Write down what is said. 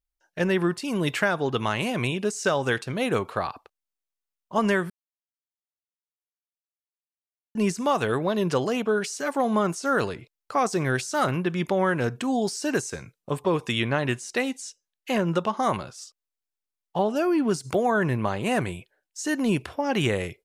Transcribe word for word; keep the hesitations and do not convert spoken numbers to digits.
and they routinely travel to Miami to sell their tomato crop. On their Sydney's mother went into labor several months early, causing her son to be born a dual citizen of both the United States and the Bahamas. Although he was born in Miami, Sidney Poitier